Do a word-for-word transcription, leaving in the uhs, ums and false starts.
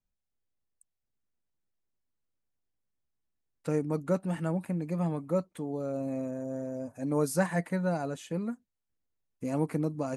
طيب مجات، ما احنا ممكن نجيبها مجات ونوزعها كده على الشلة. يعني ممكن نطبع